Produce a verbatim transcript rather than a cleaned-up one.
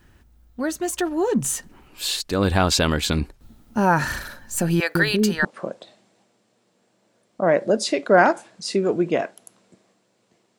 Where's Mister Woods? Still at House Emerson. Ah, uh, so he agreed to your... Put. All right, let's hit graph and see what we get.